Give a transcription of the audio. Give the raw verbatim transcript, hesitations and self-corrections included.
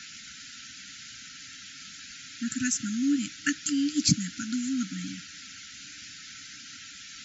на Красном море отличная подводная.